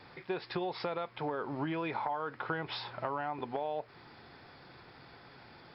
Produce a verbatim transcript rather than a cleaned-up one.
Make this tool set up to where it really hard crimps around the ball.